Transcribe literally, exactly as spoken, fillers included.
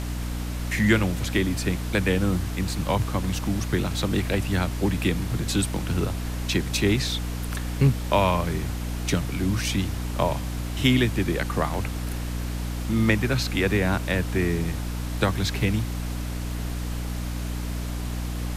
hyre nogle forskellige ting. Blandt andet en sådan upcoming skuespiller, som ikke rigtig har brudt igennem på det tidspunkt, der hedder Chevy Chase. Mm. Og øh, John Belushi og hele det der crowd. Men det, der sker, det er, at øh, Douglas Kenney